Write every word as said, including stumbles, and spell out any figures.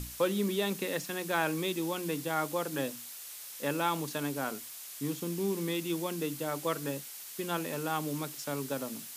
hol yimɓe yanke e Sénégal meeɗi wonde jaagorɗe e laamu Sénégal. Youssou Ndour meeɗi wonde jaagorɗe final e laamu Macky Sall gadano.